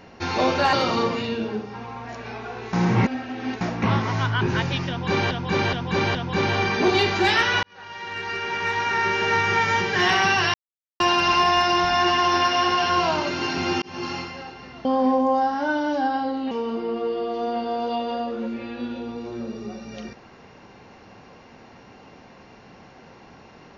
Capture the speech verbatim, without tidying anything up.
'cause I love you. I can't get a hold of it, get a hold of it, get a hold of it, get a hold of it. When you cry. Oh, I love you.